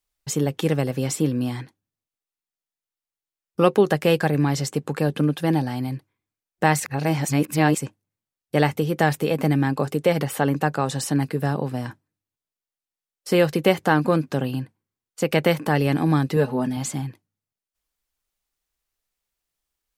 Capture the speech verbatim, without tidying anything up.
sillä kirveleviä silmiään. Lopulta keikarimaisesti pukeutunut venäläinen pääsi rehäseitseaisi ja lähti hitaasti etenemään kohti tehdassalin takaosassa näkyvää ovea. Se johti tehtaan konttoriin sekä tehtailijan omaan työhuoneeseen.